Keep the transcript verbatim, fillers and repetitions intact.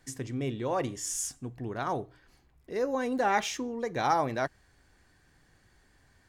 lista de melhores, no plural, eu ainda acho legal, ainda